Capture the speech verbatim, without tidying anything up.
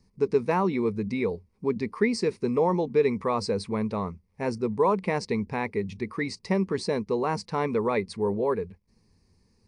that the value of the deal would decrease if the normal bidding process went on, as the broadcasting package decreased ten percent the last time the rights were awarded.